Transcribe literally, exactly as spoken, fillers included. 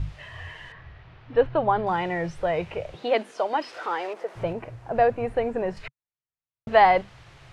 Just the one-liners, like, he had so much time to think about these things in his that